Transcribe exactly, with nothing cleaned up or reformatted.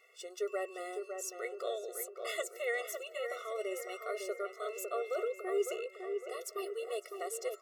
Gingerbread men, Gingerbread sprinkles. As parents, we know the holidays make our sugar plums a little crazy. That's why we make festive